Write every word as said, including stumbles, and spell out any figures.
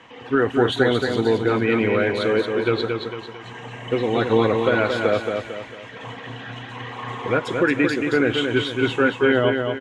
three oh four stainless is a little gummy anyway, so it, it doesn't doesn't like a lot of fast stuff. Well, that's a pretty decent finish, just just right there.